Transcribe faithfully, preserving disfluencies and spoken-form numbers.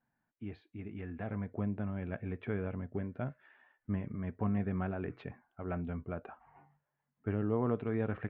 y, es, y, y el darme cuenta, ¿no? El, el hecho de darme cuenta me, me pone de mala leche, hablando en plata. Pero luego el otro día reflexioné